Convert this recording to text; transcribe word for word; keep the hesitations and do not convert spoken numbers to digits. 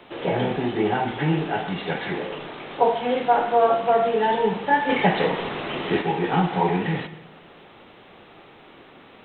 Även till det han vill att vi ska tro. Okej, vad, vad, vad vill han inte att vi ska tro? Det får vi antagligen det.